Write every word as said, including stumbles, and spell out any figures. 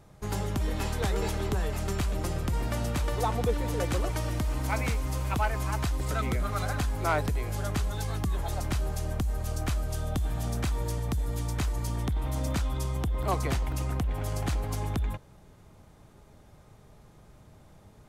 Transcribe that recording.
আপু বেশি বেশি লাগবে না আমি খাবারে ভাত না আছে ঠিক আছে ওকে